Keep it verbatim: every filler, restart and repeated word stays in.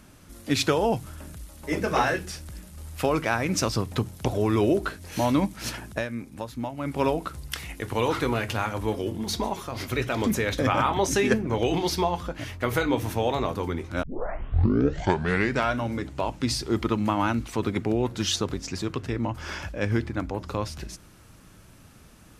ist da. In der Welt. Folge eins, also der Prolog, Manu. Ähm, was machen wir im Prolog? Im Prolog erklären wir erklären, warum wir es machen. Also vielleicht einmal zuerst, wer wir sind, warum wir es machen. Dann fangen wir von vorne an, Dominik. Ja. Wir reden auch noch mit Papis über den Moment von der Geburt. Das ist so ein bisschen das Überthema äh, heute in diesem Podcast.